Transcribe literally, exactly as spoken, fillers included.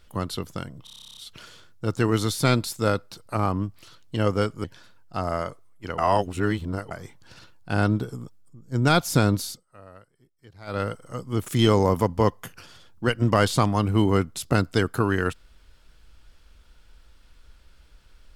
consequence of things. That there was a sense that, um, you know, that, the, uh, you know, all was in that way. And in that sense, uh, it had a, a the feel of a book written by someone who had spent their career